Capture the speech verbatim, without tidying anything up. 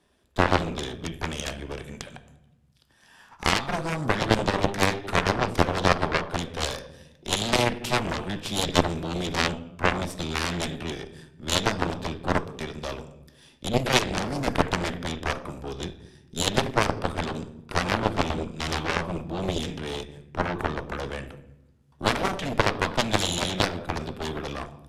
தொடர்ந்து விற்பனையாகி வருகின்றன. ஆபிரகாம் வெளிவந்தோருக்கு கடவுள் தருவதாக வாக்களித்த எல்லையற்ற மகிழ்ச்சியை தரும் பூமிதான் பிராமிஸ்ட் லேண்ட் என்று வேதாகமத்தில் கூறப்பட்டிருந்தாலும் இன்றைய நவீன கட்டமைப்பில் பார்க்கும்போது எதிர்பார்ப்புகளும் கனவுகளும் நனவாகும் பூமி என்றே பொருள் கொள்ளப்பட வேண்டும். வரலாற்றின் பல பக்கங்களை எளிதாக கடந்து போய்விடலாம்.